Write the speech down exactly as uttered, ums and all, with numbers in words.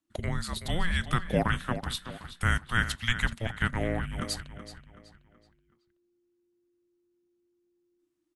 como dices tú, y te corrige, pues, te, te explique por qué no y así.